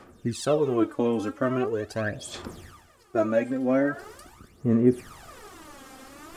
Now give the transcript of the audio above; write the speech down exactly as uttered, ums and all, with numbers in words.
These solenoid coils are permanently attached by magnet wire, and if